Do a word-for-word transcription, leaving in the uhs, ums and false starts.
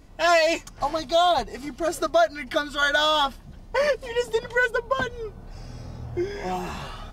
Hey! Oh my god, if you press the button, it comes right off. You just didn't press the button. Wow.